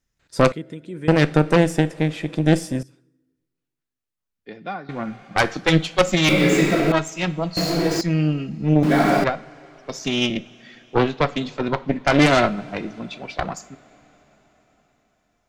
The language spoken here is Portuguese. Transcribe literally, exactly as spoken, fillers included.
Só que tem que ver, né? Tanta receita que a gente fica indeciso. Verdade, mano. Mas tu tem, tipo assim, receita boa assim, é bom tu assim, um, um lugar, tá ligado? Tipo assim, hoje eu tô a fim de fazer uma comida italiana. Aí eles vão te mostrar umas